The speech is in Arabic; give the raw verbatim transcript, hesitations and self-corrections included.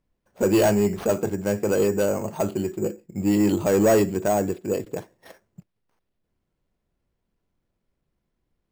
فدي يعني سالت في دماغي كده، ايه ده مرحله الابتدائي دي الهايلايت بتاع الابتدائي بتاعي.